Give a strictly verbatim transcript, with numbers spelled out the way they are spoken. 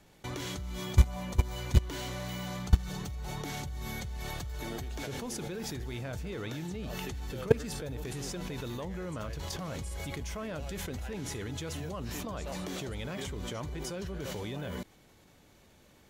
The possibilities we have here are unique. The greatest benefit is simply the longer amount of time. You can try out different things here in just one flight. During an actual jump, it's over before you know it.